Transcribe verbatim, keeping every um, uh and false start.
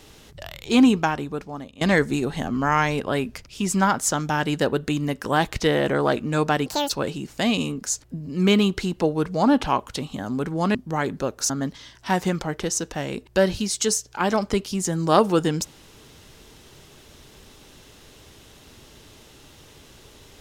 anybody would want to interview him, right? Like, he's not somebody that would be neglected or like nobody cares what he thinks. Many people would want to talk to him, would want to write books and have him participate. But he's just, I don't think he's in love with him.